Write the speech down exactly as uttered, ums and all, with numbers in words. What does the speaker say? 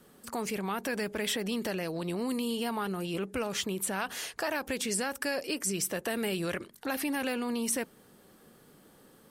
confirmată de președintele Uniunii, Emanuil Ploșnița, care a precizat că există temeiuri. La finele lunii se